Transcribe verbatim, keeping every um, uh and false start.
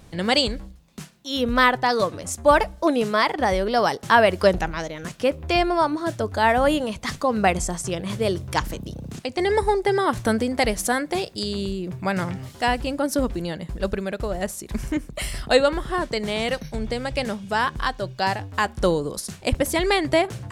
Ana Marín y Marta Gómez por Unimar Radio Global. A ver, cuéntame, Adriana, ¿qué tema vamos a tocar hoy en estas conversaciones del cafetín? Hoy tenemos un tema bastante interesante y, bueno, cada quien con sus opiniones, lo primero que voy a decir. Hoy vamos a tener un tema que nos va a tocar a todos, especialmente